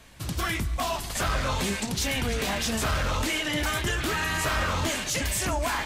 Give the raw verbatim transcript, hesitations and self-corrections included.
Three, four, turtle. You can chain reaction. Turtle. Living underground. Turtle. Ninjutsu.